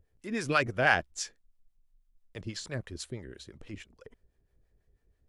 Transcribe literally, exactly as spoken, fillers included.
It is like that." And he snapped his fingers impatiently.